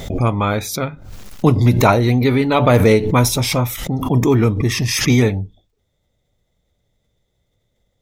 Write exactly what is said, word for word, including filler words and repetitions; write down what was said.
Europameister und Medaillengewinner bei Weltmeisterschaften und Olympischen Spielen.